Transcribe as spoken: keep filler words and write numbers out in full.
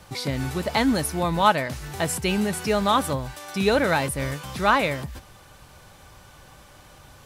with endless warm water, a stainless steel nozzle, deodorizer, dryer.